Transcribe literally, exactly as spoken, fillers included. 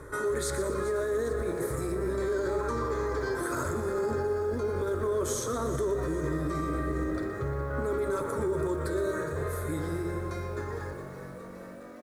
Χωρίς καμιά επιθυμία, χαρούμενος σαν το πουλί, να μην ακούω ποτέ φιλί.